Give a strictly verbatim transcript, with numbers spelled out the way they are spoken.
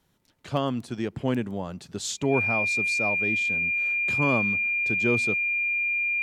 Come to the appointed one, to the storehouse of salvation. Come to Joseph.